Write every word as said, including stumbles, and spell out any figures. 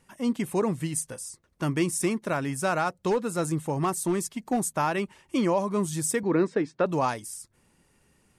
em que foram vistas. Também centralizará todas as informações que constarem em órgãos de segurança estaduais.